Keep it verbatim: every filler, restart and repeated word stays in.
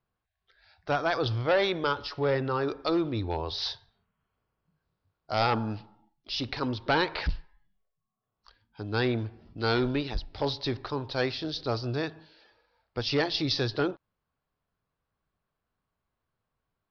that that was very much where Naomi was. Um, she comes back. Her name, Naomi, has positive connotations, doesn't it? But she actually says, don't